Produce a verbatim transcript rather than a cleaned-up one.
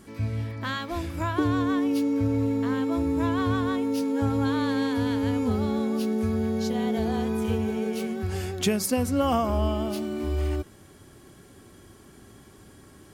I won't cry, I won't cry, no I won't shed a tear. Just as long